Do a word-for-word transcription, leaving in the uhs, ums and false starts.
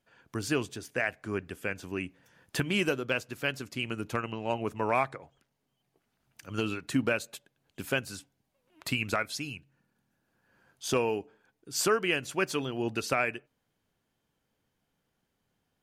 Brazil's just that good defensively. To me, they're the best defensive team in the tournament along with Morocco. I mean, those are the two best defensive teams I've seen. So Serbia and Switzerland will decide